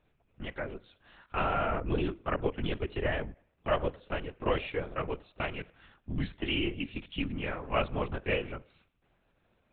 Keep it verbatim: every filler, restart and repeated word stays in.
мне кажется. А мы работу не потеряем, работа станет проще, работа станет быстрее, эффективнее, возможно, опять же,